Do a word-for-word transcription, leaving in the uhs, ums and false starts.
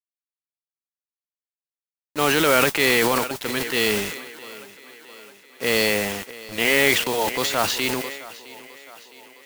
No, yo la verdad que, bueno, justamente eh, en Expo o cosas así, nunca